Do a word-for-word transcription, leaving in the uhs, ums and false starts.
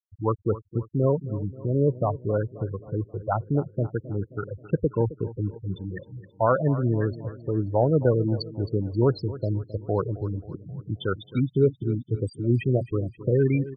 Work with Wixmill and Scanio software to replace the document-centric nature of typical systems engineering. Our engineers expose vulnerabilities within your system before implementation. We serve each of the suite with a solution that brings clarity,